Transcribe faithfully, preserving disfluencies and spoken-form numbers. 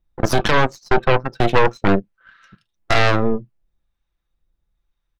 So kann man es so natürlich auch sehen. Ähm,